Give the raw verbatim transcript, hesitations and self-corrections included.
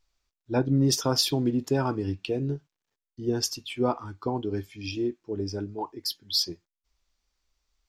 L'administration militaire américaine y institua un camp de réfugiés pour les Allemands expulsés.